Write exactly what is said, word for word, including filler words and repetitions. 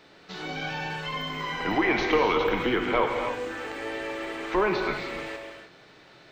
And we installers can be of help. For instance,